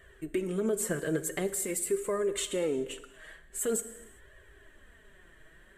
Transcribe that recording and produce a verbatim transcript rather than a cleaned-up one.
being limited in its access to foreign exchange, since